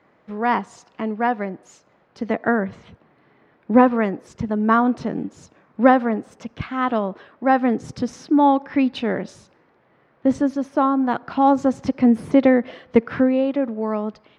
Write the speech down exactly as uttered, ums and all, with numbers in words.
rest and reverence to the earth, reverence to the mountains, reverence to cattle, reverence to small creatures. This is a psalm that calls us to consider the created world